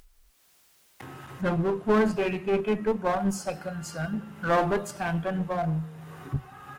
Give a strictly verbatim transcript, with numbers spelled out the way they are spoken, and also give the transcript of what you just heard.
The book was dedicated to Bond's second son, Robert Stanton Bond.